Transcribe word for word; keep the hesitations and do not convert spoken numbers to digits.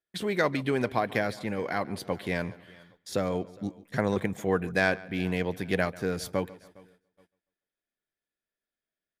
Next week I'll be doing the podcast, you know, out in Spokane. So kind of looking forward to that, being able to get out to Spokane